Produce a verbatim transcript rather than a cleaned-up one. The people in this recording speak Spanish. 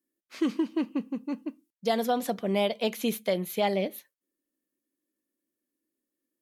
Ya nos vamos a poner existenciales.